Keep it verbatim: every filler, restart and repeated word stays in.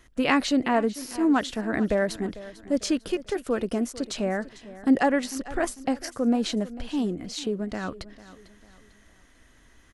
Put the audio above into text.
The action added so much to her embarrassment that she kicked her foot against a chair and uttered a suppressed exclamation of pain as she went out.